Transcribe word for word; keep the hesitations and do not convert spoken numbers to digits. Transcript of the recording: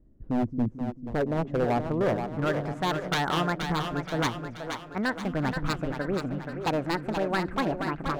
Quite naturally want to live. In order to satisfy all my capacities for life. And not simply my capacity for reasoning, that is, not simply one twentieth of my capacity